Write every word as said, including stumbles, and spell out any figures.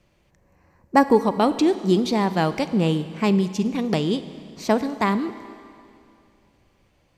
Ba cuộc họp báo trước diễn ra vào các ngày hai mươi chín tháng bảy, sáu tháng tám,